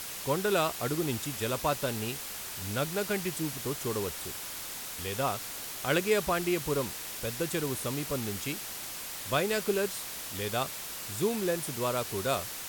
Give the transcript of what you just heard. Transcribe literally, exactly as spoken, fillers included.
కొండల అడుగు నుంచి జలపాతాన్ని నగ్నకంటి చూపుతో చూడవచ్చు, లేదా అళగియపాండియపురం పెద్ద చెరువు సమీపం నుంచి బైనాక్యులర్స్ లేదా జూమ్ లెన్స్ ద్వారా కూడా